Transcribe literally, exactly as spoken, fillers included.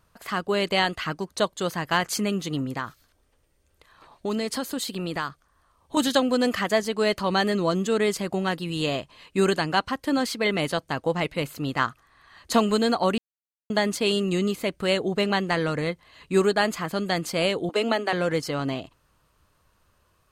사고에 대한 다국적 조사가 진행 중입니다. 오늘 첫 소식입니다. 호주 정부는 가자지구에 더 많은 원조를 제공하기 위해 요르단과 파트너십을 맺었다고 발표했습니다. 정부는 어린 단체인 유니세프에 오백만 달러를, 요르단 자선단체에 오백만 달러를 지원해